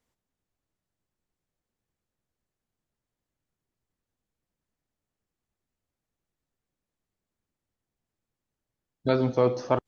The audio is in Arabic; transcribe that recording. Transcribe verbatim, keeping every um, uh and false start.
لازم تقعد تتفرج